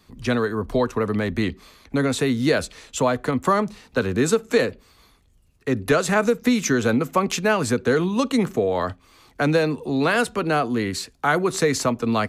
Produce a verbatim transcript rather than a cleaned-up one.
generate reports, whatever it may be. And they're going to say yes. So I confirm that it is a fit. It does have the features and the functionalities that they're looking for. And then last but not least, I would say something like